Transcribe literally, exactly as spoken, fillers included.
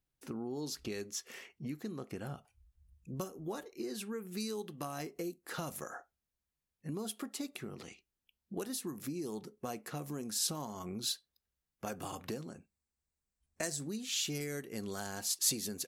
the rules, kids. You can look it up. But what is revealed by a cover? And most particularly, what is revealed by covering songs by Bob Dylan? As we shared in last season's